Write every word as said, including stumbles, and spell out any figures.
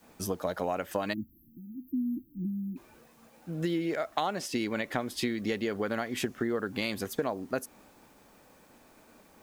look like a lot of fun. And the uh, honesty when it comes to the idea of whether or not you should pre-order games, that's been a that's